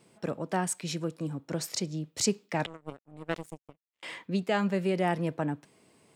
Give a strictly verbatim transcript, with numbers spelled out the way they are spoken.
pro otázky životního prostředí při Karlově univerzitě. Vítám ve vědárně pana